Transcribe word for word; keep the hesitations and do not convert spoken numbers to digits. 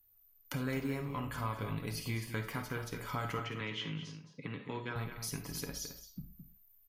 Palladium on carbon is used for catalytic hydrogenations in organic synthesis.